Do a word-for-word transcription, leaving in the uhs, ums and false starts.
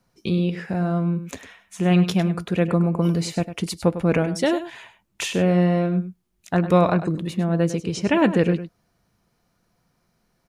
ich um, z lękiem, którego mogą doświadczyć po porodzie, czy albo, albo gdybyś miała dać jakieś rady